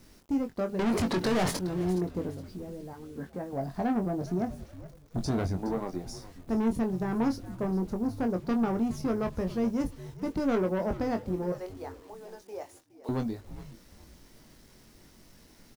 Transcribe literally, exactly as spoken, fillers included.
director del Instituto de Astronomía y Meteorología de la Universidad de Guadalajara. Muy buenos días. Muchas gracias, muy buenos días. También saludamos con mucho gusto al doctor Mauricio López Reyes, meteorólogo operativo del I A M. Muy buenos días. Muy buen día.